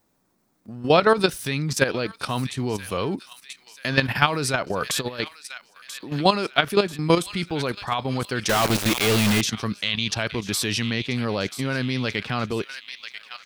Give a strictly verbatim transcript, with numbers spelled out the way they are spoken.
what are the things that like come to a vote, and then how does that work? So like one of, I feel like most people's like problem with their job is the alienation from any type of decision making, or like, you know what I mean, like accountability.